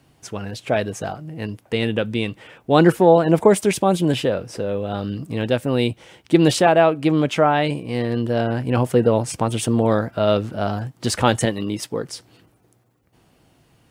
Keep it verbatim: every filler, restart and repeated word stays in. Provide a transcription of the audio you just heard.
this one. Let's try this out. And they ended up being wonderful. And of course, they're sponsoring the show. So, um, you know, definitely give them the shout out, give them a try. And, uh, you know, hopefully they'll sponsor some more of uh, just content in esports.